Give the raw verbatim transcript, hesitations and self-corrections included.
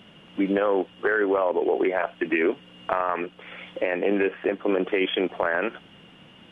we know very well about what we have to do. Um, and in this implementation plan,